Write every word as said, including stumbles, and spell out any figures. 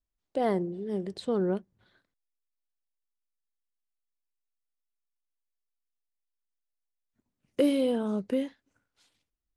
Beğendin, evet, sonra. Ee abi.